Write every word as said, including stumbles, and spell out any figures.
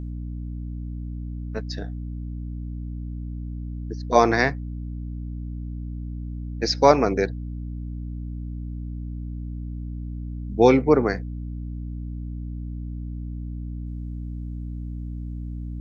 अच्छा। इस्कॉन है। इस्कॉन मंदिर बोलपुर में।